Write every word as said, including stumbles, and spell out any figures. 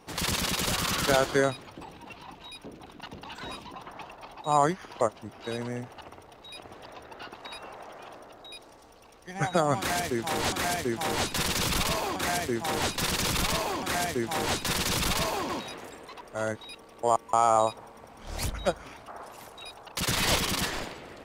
Get out there. Oh, you fucking kidding me? You're gonna have oh, one guy, stupid, one guy, stupid, stupid, stupid, stupid. Alright, wow.